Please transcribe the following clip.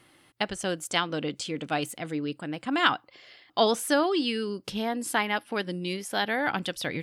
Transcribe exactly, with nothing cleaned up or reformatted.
episodes downloaded to your device every week when they come out. Also, you can sign up for the newsletter on Jumpstart Your